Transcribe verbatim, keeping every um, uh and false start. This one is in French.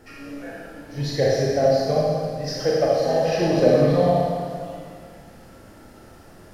Jusqu'à cet instant, discrétation, chose amusante.